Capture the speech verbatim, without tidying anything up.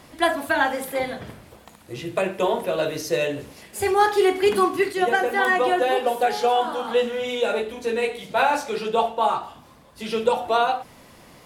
Place pour faire la vaisselle. Mais j'ai pas le temps de faire la vaisselle. C'est moi qui l'ai pris ton pull, tu vas pas me faire la gueule. Il y a tellement de bordel dans ta chambre toutes les nuits avec tous ces mecs qui passent que je dors pas. Si je dors pas,